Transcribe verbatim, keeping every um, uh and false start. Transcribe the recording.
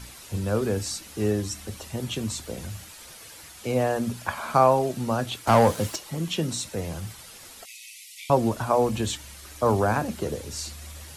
I notice is attention span, and how much our attention span, how, how just erratic it is.